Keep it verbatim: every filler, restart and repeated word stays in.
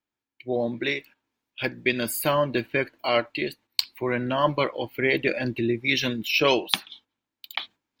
Twombly had been a sound effects artist for a number of radio and television shows.